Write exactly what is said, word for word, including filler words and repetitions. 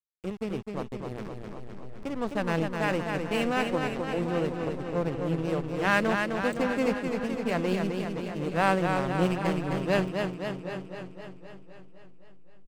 el derecho a tener aborto. Queremos analizar este tema con el apoyo del profesor Emilio Milano, docente de Justicia, Ley y Legalidad de la American University.